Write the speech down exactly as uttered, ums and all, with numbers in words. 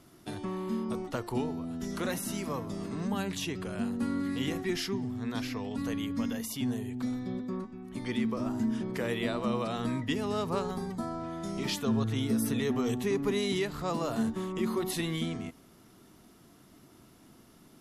Такого красивого мальчика я пишу на желтари подосиновика, гриба корявого белого. И что вот если бы ты приехала и хоть с ними